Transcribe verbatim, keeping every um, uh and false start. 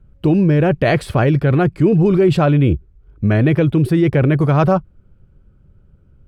تم میرا tax file کرنا کیوں بھول گئی، شالنی؟ میں نے کل تم سے یہ کرنے کو کہا تھا۔